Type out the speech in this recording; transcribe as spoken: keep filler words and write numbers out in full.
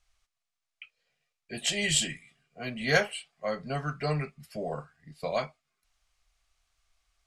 It's easy, and yet I've never done it before, he thought.